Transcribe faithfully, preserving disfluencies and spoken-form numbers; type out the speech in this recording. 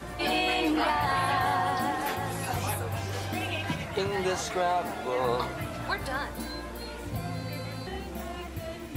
In the scrapbook. We're done.